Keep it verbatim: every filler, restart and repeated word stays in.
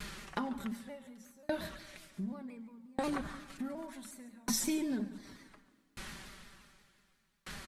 entre frères et sœurs, moine et moniale plonge ses racines